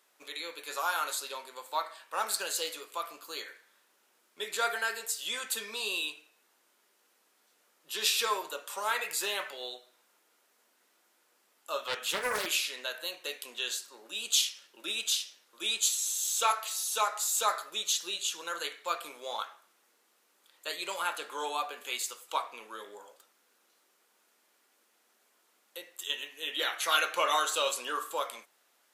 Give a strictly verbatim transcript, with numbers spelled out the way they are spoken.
video because I honestly don't give a fuck, but I'm just gonna say to it fucking clear. McJuggernuggets, you to me just show the prime example of a generation that think they can just leech, leech, leech, suck, suck, suck, leech, leech whenever they fucking want. That you don't have to grow up and face the fucking real world. It, it, it, yeah, try to put ourselves in your fucking